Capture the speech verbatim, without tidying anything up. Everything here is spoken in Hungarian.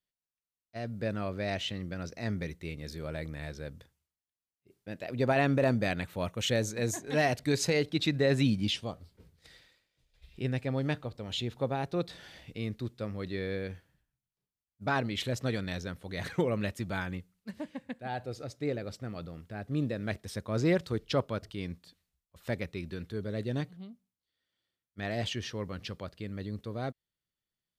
Ebben a versenyben az emberi tényező a legnehezebb. Mert ugyebár ember embernek farkas, ez, ez lehet közhely egy kicsit, de ez így is van. Én nekem, hogy megkaptam a séfkabátot, én tudtam, hogy bármi is lesz, nagyon nehezen fogják rólam lecibálni. Tehát az, az tényleg azt nem adom. Tehát mindent megteszek azért, hogy csapatként a feketék döntőbe legyenek, uh-huh. mert elsősorban csapatként megyünk tovább.